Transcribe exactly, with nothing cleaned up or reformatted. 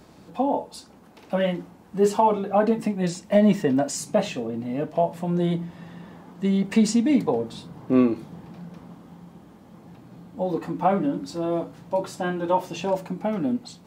parts. I mean, there's hardly, I don't think there's anything that's special in here apart from the the P C B boards. Mm. All the components are bog standard off the shelf components.